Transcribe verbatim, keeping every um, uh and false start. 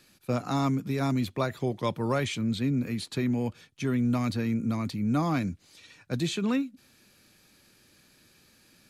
for Army, the Army's Black Hawk operations in East Timor during nineteen ninety-nine. Additionally,